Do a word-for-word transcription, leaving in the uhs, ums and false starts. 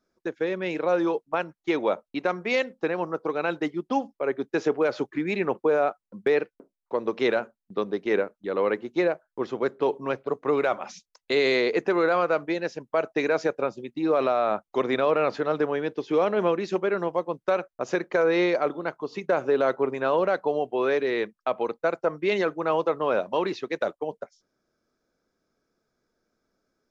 F M y Radio Manquehue. Y también tenemos nuestro canal de YouTube para que usted se pueda suscribir y nos pueda ver cuando quiera, donde quiera y a la hora que quiera, por supuesto, nuestros programas. Eh, este programa también es en parte gracias transmitido a la Coordinadora Nacional de Movimiento Ciudadano, y Mauricio Pérez nos va a contar acerca de algunas cositas de la coordinadora, cómo poder eh, aportar también y algunas otras novedades. Mauricio, ¿qué tal? ¿Cómo estás?